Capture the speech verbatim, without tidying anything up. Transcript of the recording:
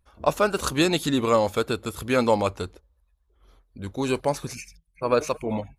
Afin d'être bien équilibré en fait, et d'être bien dans ma tête. Du coup, je pense que ça va être ça pour moi.